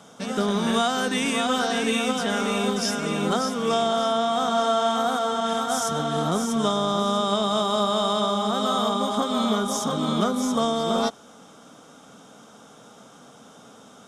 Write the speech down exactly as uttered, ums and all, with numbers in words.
तुम्हारी वाली सल्लल्लाहु सल्लल्लाहु मुहम्मद सल्लल्लाहु